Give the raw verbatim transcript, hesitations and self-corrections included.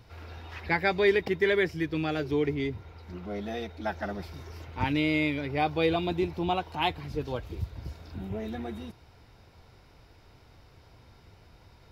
काका बैल कितीला बेचली तुम्हाला जोड ही? बैल एक लाखाला बसली. आणि ह्या बैलामधील तुम्हाला काय खासियत वाटते? बैल म्हणजे